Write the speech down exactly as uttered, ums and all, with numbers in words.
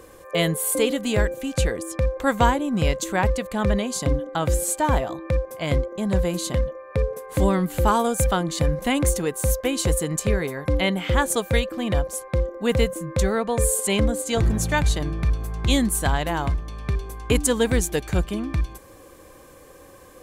and state-of-the-art features, providing the attractive combination of style and innovation. Form follows function thanks to its spacious interior and hassle-free cleanups with its durable stainless steel construction inside out. It delivers the cooking,